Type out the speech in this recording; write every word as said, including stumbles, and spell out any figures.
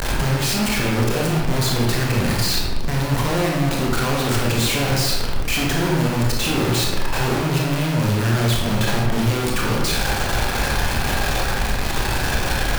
When researching with every possible tenderness, and inquiring into the cause of her distress, she told me with tears how inhumanely her husband had behaved towards her.